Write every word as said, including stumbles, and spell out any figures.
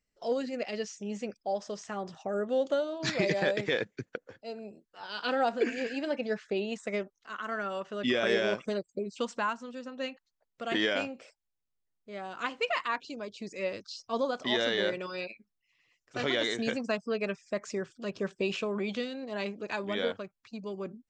always being the edge of sneezing also sounds horrible though. Like Yeah, I yeah, and I, I don't know. I feel like e- even like in your face, like I, I don't know. I feel like yeah, cra will yeah, create like facial spasms or something. But I yeah, think, yeah, I think I actually might choose itch. Although that's yeah, also very yeah. annoying because I Oh find the yeah, sneezing, because I feel like it affects your like your facial region, and I like I wonder yeah. if like people would